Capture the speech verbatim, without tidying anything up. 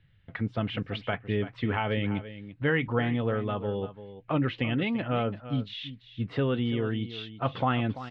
consumption perspective to having very granular level understanding of each utility or each appliance